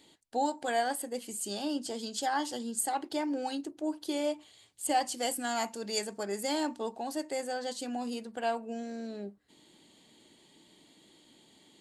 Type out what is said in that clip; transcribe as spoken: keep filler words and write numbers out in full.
Por, por ela ser deficiente, a gente acha, a gente sabe que é muito, porque se ela tivesse na natureza, por exemplo, com certeza ela já tinha morrido para algum